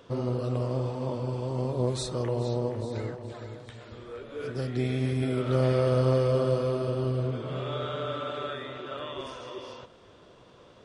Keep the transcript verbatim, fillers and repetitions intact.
على صراط دليلا